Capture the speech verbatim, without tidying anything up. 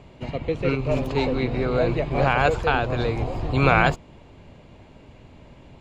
ठीक वीडियो घास खाते लगी घास